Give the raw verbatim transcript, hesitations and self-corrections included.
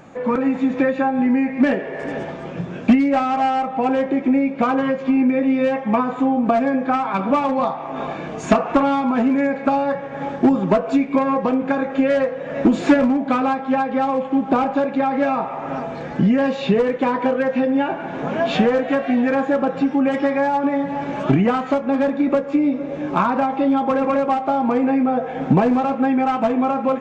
Police station limit में T R are polytechnic college की मेरी एक मासूम बहन का अगवा हुआ। सत्रह महीने तक उस बच्ची को बंद करके उससे मुंह काला किया गया, उसको टॉर्चर किया गया। ये शेर क्या कर रहे थे मियां? शेर के पिंजरे से बच्ची को लेके गया उन्हें। रियासत नगर की बच्ची आज आके यहाँ बड़े बड़े बात, मैं नहीं मैं मरद नहीं, मेरा भाई मरद बोल